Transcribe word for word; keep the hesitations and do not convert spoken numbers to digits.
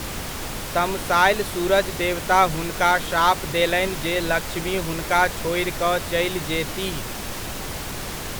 तमसायल सूरज देवता हुनका शाप देलनि जे लक्ष्मी हुनका छोड़ि कऽ चलि जेतीह।